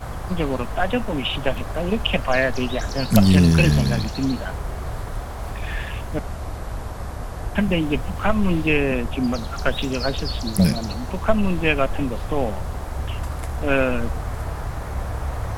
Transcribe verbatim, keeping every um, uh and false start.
적으로 따져보기 시작했다 이렇게 봐야 되지 않을까 저는 예. 그런 생각이 듭니다. 그런데 이제 북한 문제 지금 아까 지적하셨습니다만 네. 북한 문제 같은 것도 어,